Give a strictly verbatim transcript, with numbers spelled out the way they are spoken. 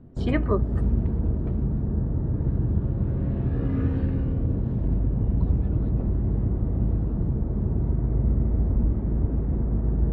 Tipo?